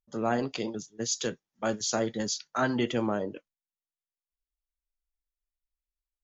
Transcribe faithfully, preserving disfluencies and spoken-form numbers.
The Lion King is listed by the site as undetermined.